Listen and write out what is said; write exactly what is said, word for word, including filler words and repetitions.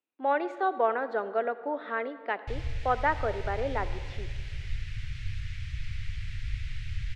ମଣିଷ ବଣ ଜଙ୍ଗଲକୁ ହାଣି କାଟି ପଦା କରିବାରେ ଲାଗିଛି।